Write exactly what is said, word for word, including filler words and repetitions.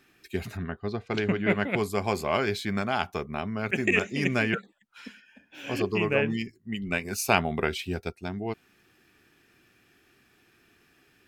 kértem meg hazafelé, hogy ő meg hozza haza, és innen átadnám, mert innen, innen jön az a dolog, innen. Ami minden, számomra is hihetetlen volt.